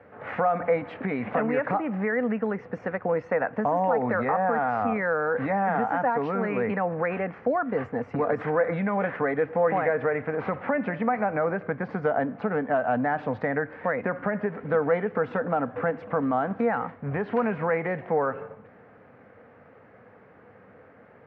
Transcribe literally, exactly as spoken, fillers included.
From H P. From and we have to be very legally specific when we say that. This oh, is like their yeah. upper tier. Yeah, This is absolutely. actually, you know, rated for business use. Well, it's ra you know what it's rated for? What? You guys ready for this? So printers, you might not know this, but this is a, a sort of a, a national standard. Right. They're printed. They're rated for a certain amount of prints per month. Yeah. This one is rated for